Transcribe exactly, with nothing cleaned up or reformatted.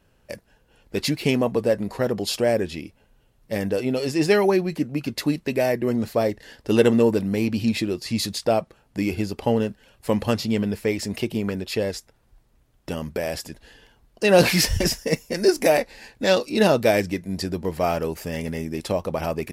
that you came up with that incredible strategy. And, uh, you know, is, is there a way we could we could tweet the guy during the fight to let him know that maybe he should he should stop the his opponent from punching him in the face and kicking him in the chest? Dumb bastard. You know, he says, and this guy, now, you know how guys get into the bravado thing and they, they talk about how they